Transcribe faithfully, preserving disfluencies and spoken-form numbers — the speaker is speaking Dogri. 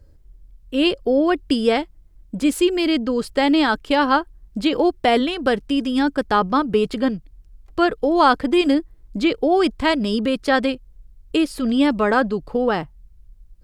एह् ओह् हट्टी ऐ जिस्सी मेरे दोस्तै ने आखेआ हा जे ओह् पैह्‌लें बरती दियां कताबां बेचङन पर ओह् आखदे न जे ओह् इत्थै नेईं बेचा दे। एह् सुनियै बड़ा दुख होआ ऐ।